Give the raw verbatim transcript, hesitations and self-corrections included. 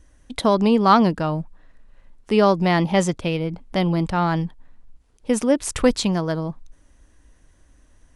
"You told me long ago." The old man hesitated, then went on, his lips twitching a little.